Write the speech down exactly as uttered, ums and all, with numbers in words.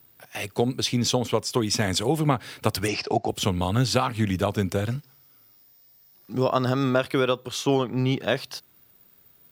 hij komt misschien soms wat stoïcijns over, maar dat weegt ook op zo'n man. Hè. Zagen jullie dat intern? Ja, aan hem merken wij dat persoonlijk niet echt.